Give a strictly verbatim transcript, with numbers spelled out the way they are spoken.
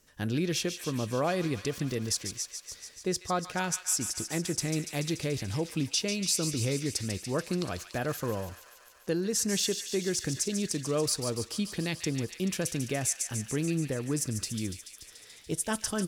and leadership from a variety of different industries. This podcast seeks to entertain, educate, and hopefully change some behaviour to make working life better for all. The listenership figures continue to grow, so I will keep connecting with interesting guests and bringing their wisdom to you. It's that time